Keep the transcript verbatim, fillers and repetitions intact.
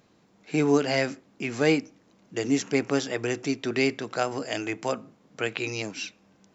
he would have evade the newspaper's ability today to cover and report breaking news